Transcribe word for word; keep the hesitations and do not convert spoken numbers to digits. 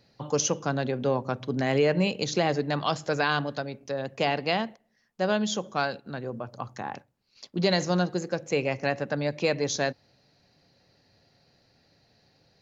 akkor sokkal nagyobb dolgokat tudna elérni, és lehet, hogy nem azt az álmot, amit kerget, de valami sokkal nagyobbat akár. Ugyanez vonatkozik a cégekre, tehát ami a kérdésed